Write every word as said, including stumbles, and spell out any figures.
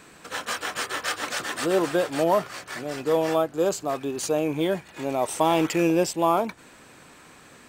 a little bit more, and then going like this, and I'll do the same here, and then I'll fine tune this line.